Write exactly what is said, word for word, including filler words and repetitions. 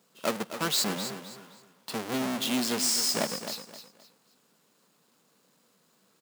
of the person to whom Jesus said it.